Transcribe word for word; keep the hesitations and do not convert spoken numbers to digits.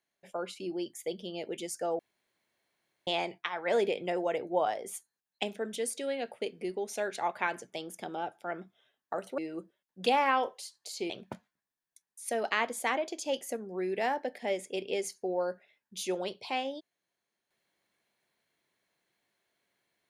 the first few weeks thinking it would just go, and I really didn't know what it was. And from just doing a quick Google search, all kinds of things come up, from arthritis to gout to. So I decided to take some Ruta because it is for joint pain.